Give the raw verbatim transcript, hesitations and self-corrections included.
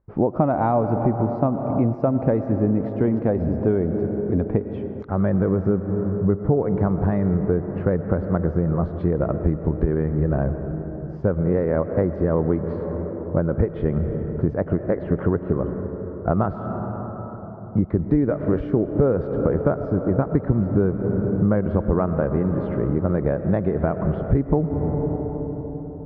What kind of hours are people, some, in some cases, in extreme cases, doing to, in a pitch? I mean, there was a reporting campaign, the Trade Press magazine last year, that had people doing, you know, seventy-eight, eighty hour weeks when they're pitching, because it's extra, extracurricular. And that's, you could do that for a short burst, but if, that's, if that becomes the modus operandi of the industry, you're going to get negative outcomes for people,